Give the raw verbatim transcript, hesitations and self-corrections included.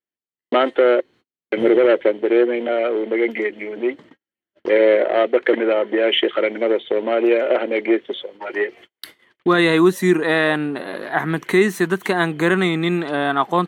maanta murugadaasaan dareemaynaa uu naga geeriyooday aaba ka mid ah aabyaashii qarannimada Soomaaliya ahna geesi Soomaaliyeed waayahay wasiir Axmed Kayse dadka aan garanaynin aqoon